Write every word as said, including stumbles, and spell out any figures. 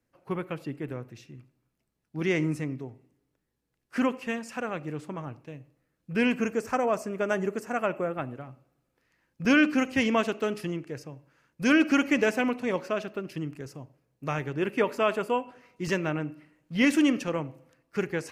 고백할 수 있게 되었듯이 우리의 인생도 그렇게 살아가기를 소망할 때 늘 그렇게 살아왔으니까 난 이렇게 살아갈 거야가 아니라 늘 그렇게 임하셨던 주님께서 늘 그렇게 내 삶을 통해 역사하셨던 주님께서 나에게도 이렇게 역사하셔서 이젠 나는 예수님처럼 그렇게